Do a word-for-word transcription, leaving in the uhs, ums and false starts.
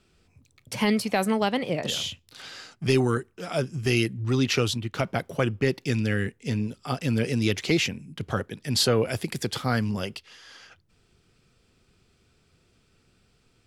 ten, twenty eleven-ish. Yeah. They were uh, they had really chosen to cut back quite a bit in their in uh, in the in the education department, and so I think at the time, like